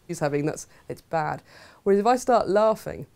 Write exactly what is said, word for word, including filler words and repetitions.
he's having, that's, it's bad. Whereas if I start laughing,